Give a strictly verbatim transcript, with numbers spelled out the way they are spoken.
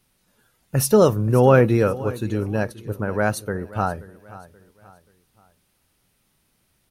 I still have no idea what to do next with my Raspberry Pi.